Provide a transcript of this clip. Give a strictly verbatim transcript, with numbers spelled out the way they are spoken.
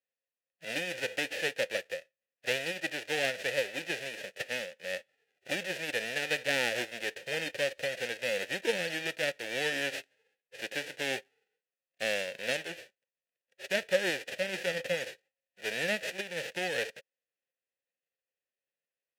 needs a big shakeup like that. They need to just go out and say, hey, we just need some talent, man. We just need another guy who can get twenty plus points in his game. If you go and you look at the Warriors' statistical uh, numbers, Steph Curry is twenty-seven points. The next leading scorer is